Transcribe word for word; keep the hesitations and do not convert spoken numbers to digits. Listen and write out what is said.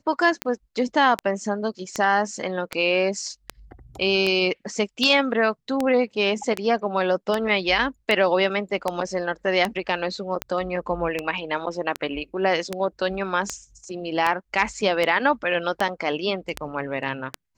épocas, pues yo estaba pensando quizás en lo que es eh, septiembre, octubre, que sería como el otoño allá, pero obviamente como es el norte de África, no es un otoño como lo imaginamos en la película, es un otoño más similar casi a verano, pero no tan caliente como el verano.